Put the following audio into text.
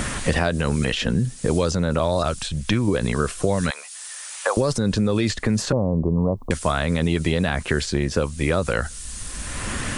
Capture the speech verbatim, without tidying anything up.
It had no mission. It wasn't at all out to do any reforming. It wasn't in the least concerned in rectifying any of the inaccuracies of the other.